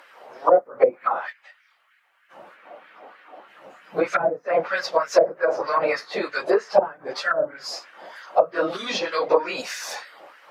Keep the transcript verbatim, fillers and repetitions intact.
reprobate mind. We find the same principle in Second Thessalonians two, but this time the terms of delusional belief